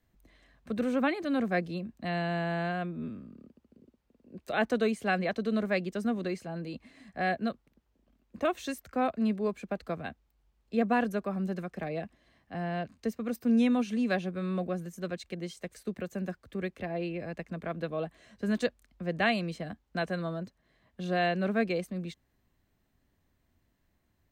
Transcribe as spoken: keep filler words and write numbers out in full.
Podróżowanie do Norwegii, e, to, a to do Islandii, a to do Norwegii, to znowu do Islandii. E, no, to wszystko nie było przypadkowe. Ja bardzo kocham te dwa kraje. E, to jest po prostu niemożliwe, żebym mogła zdecydować kiedyś tak w stu procentach, który kraj e, tak naprawdę wolę. To znaczy, wydaje mi się na ten moment, że Norwegia jest mi bliższa.